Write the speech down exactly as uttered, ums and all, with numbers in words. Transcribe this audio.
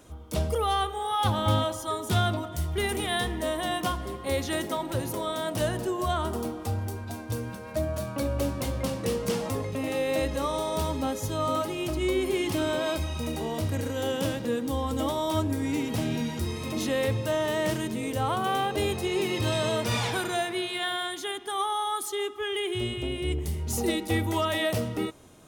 Crois-moi, sans amour, plus rien ne va, et j'ai tant besoin de toi. Et dans ma solitude, au creux de mon ennui, j'ai perdu l'habitude. Reviens, je t'en supplie, si tu voyais